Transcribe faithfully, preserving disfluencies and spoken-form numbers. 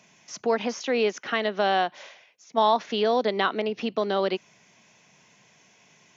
Sport history is kind of a small field and not many people know it